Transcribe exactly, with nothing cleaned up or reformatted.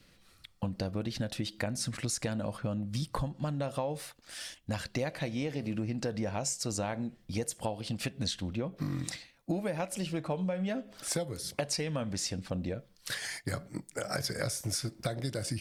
Und da würde ich natürlich ganz zum Schluss gerne auch hören, wie kommt man darauf, nach der Karriere, die du hinter dir hast, zu sagen, jetzt brauche ich ein Fitnessstudio. Mhm. Uwe, herzlich willkommen bei mir. Servus. Erzähl mal ein bisschen von dir. Ja, also erstens danke, dass ich